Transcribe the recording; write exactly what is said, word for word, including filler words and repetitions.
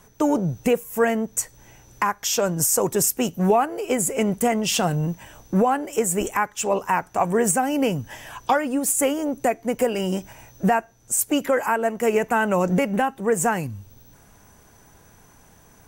two different actions, so to speak. One is intention, one is the actual act of resigning. Are you saying technically that Speaker Alan Cayetano did not resign?